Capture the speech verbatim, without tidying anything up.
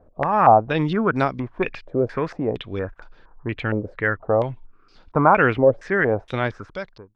"Ah, then you would not be fit to associate with," returned the Scarecrow. "The matter is more serious than I suspected."